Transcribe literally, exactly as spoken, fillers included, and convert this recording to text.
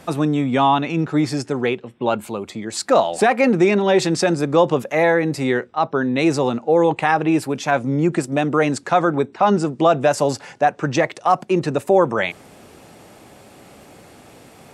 When you yawn, increases the rate of blood flow to your skull. Second, the inhalation sends a gulp of air into your upper nasal and oral cavities, which have mucous membranes covered with tons of blood vessels that project up into the forebrain.